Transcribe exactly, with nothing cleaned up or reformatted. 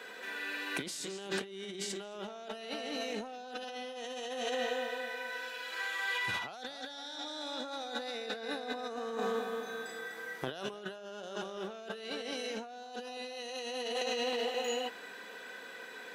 Krishna Krishna Hare Hare Hare Ram Hare Ram Ram Ram Hare Hare.